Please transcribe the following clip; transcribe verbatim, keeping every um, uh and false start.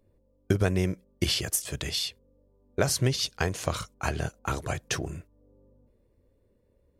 übernehme ich jetzt für dich. Lass mich einfach alle Arbeit tun.